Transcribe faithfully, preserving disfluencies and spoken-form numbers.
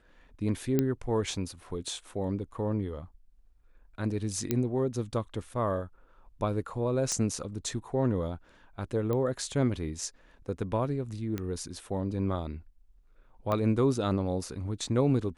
the inferior portions of which form the cornua, and it is, in the words of Doctor Farr, by the coalescence of the two cornua at their lower extremities that the body of the uterus is formed in man, while in those animals in which no middle